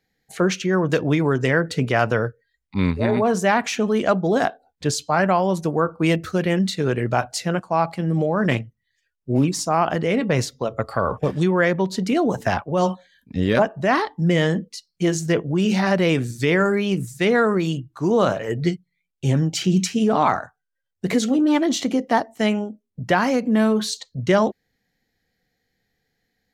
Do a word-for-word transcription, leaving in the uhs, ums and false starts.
first year that we were there together, mm-hmm. there was actually a blip. Despite all of the work we had put into it, at about ten o'clock in the morning, we saw a database blip occur, but we were able to deal with that. Well, yep. what that meant is that we had a very, very good M T T R because we managed to get that thing diagnosed, dealt